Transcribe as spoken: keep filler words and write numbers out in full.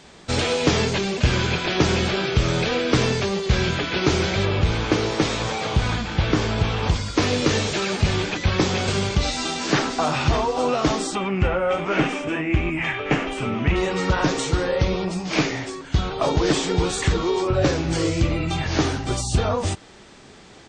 Was cooling me, but so